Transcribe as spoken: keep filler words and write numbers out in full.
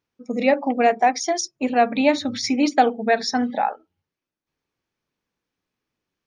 No podria cobrar taxes i rebria subsidis del govern central.